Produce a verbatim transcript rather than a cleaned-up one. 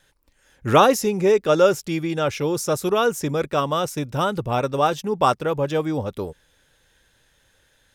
રાયસિંઘે colours ટીવીના show Sasural simmer કામાં સિદ્ધાંત ભારદ્વાજનું પાત્ર ભજવ્યું હતું.